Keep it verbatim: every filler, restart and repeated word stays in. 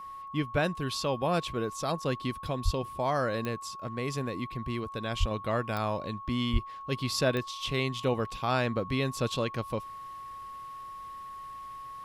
you've been through so much, but it sounds like you've come so far, and it's amazing that you can be with the National Guard now and be, like you said, it's changed over time, but be in such like a fulfilling